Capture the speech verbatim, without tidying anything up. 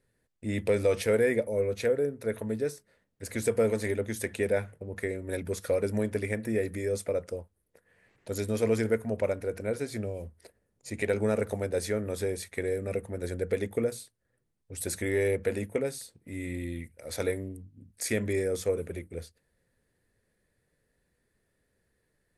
Y pues lo chévere, diga- o lo chévere, entre comillas, es que usted puede conseguir lo que usted quiera, como que en el buscador es muy inteligente y hay videos para todo. Entonces no solo sirve como para entretenerse, sino si quiere alguna recomendación, no sé, si quiere una recomendación de películas, usted escribe películas y salen cien videos sobre películas.